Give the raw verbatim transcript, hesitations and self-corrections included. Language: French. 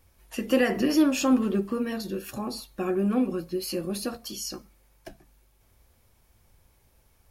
C'était la deuxième chambre de commerce de France par le nombre de ses ressortissants.